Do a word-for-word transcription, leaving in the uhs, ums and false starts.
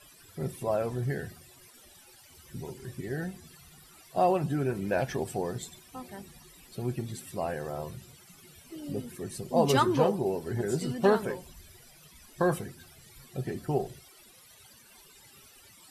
I'm going to fly over here. Come over here. Oh, I want to do it in a natural forest. Okay. So we can just fly around. Mm. Look for some... Oh, jungle. There's a jungle over here. Let's this is perfect. Jungle. Perfect. Okay, cool.